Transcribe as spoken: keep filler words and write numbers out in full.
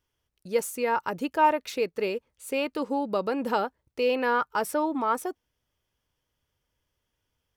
यस्य अधिकारक्षेत्रे सेतुः बबन्ध, तेन असौ मासत्रयं यावत् शासनं कृतवान्।